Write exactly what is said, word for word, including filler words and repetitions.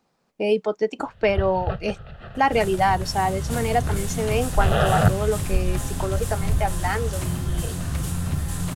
eh, hipotéticos, pero es la realidad, o sea, de esa manera también se ve en cuanto a todo lo que psicológicamente hablando y